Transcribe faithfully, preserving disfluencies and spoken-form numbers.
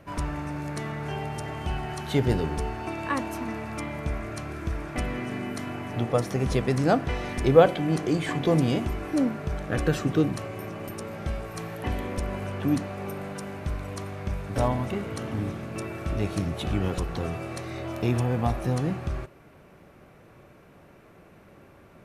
চেপে দেবো। আচ্ছা, দুপাশ থেকে চেপে দিলাম। এবার তুমি এই সুতো নিয়ে একটা সুতো তুমি দাও আমাকে, দেখিয়ে দিচ্ছি কীভাবে করতে হবে। এইভাবে বাঁধতে হবে,